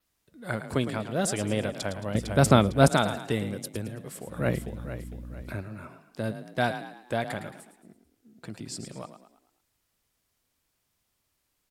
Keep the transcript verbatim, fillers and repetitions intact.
Uh, Queen Consort. That's like a made-up title, right? That's not. A, that's not a thing that's been there before, right? Right. Right. I don't know. That that that kind of confuses me a lot.